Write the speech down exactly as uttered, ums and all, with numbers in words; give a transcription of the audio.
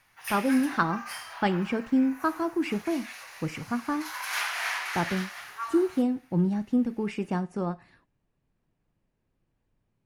宝贝你好，欢迎收听花花故事会，我是花花。宝贝，今天我们要听的故事叫做